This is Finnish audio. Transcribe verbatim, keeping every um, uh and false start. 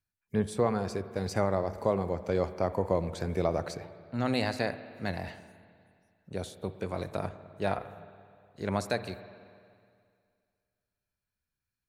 Nyt Suomeen sitten seuraavat kolme vuotta johtaa kokoomuksen tilataksi. No niinhän se menee, jos Stubbi valitaan. Ja ilman sitäkin